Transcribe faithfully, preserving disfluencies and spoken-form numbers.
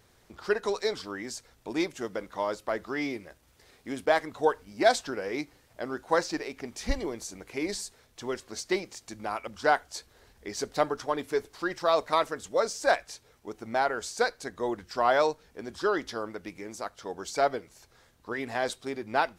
Critical injuries believed to have been caused by Green. He was back in court yesterday and requested a continuance in the case, to which the state did not object. A September twenty-fifth pretrial conference was set, with the matter set to go to trial in the jury term that begins October seventh. Green has pleaded not